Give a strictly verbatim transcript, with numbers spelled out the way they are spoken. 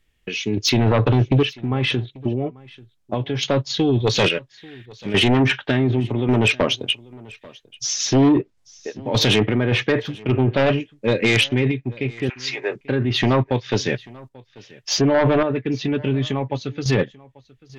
as medicinas alternativas que mais se adequam ao teu estado de saúde. Ou seja, imaginemos que tens um problema nas costas. Se, ou seja, em primeiro aspecto, perguntar a este médico o que é que a medicina tradicional pode fazer. Se não houver nada que a medicina tradicional possa fazer,